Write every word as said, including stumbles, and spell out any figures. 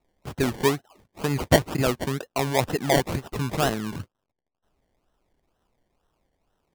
Spooky, some speculating on what it might have contained.